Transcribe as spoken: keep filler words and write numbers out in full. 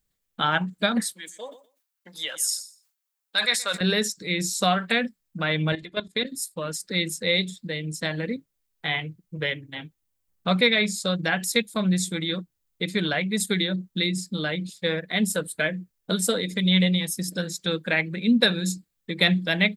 R comes before yes. Okay, so the list is sorted by multiple fields. First is age, then salary, and then name. Okay, guys, so that's it from this video. If you like this video, please like, share, and subscribe. Also, if you need any assistance to crack the interviews, you can connect